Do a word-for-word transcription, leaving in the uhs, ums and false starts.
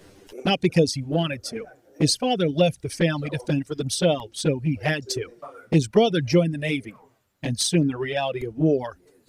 not because he wanted to. His father left the family to fend for themselves, so he had to. His brother joined the Navy, and soon the reality of war